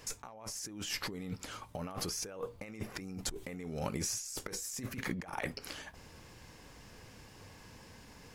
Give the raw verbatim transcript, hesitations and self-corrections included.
Our sales training on how to sell anything to anyone. It's a specific guide.